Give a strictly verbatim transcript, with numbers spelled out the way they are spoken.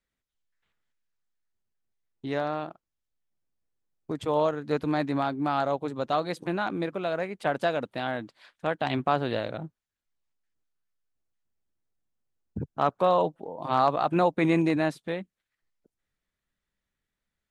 या कुछ और जो तुम्हारे दिमाग में आ रहा हो, कुछ बताओगे इसमें ना, मेरे को लग रहा है कि चर्चा करते हैं आज, थोड़ा टाइम पास हो जाएगा। आपका ओप- हाँ, आप अपना ओपिनियन देना इस पे।